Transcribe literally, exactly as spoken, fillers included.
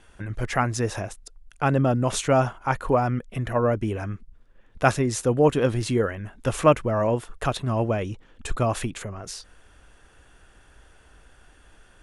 per transit est anima nostra aquam intorobilem, that is, the water of his urine, the flood whereof, cutting our way, took our feet from us.